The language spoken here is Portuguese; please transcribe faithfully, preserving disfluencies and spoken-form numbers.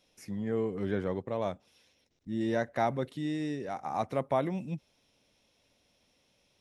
sim, eu, eu já jogo pra lá. E acaba que a- atrapalha um, um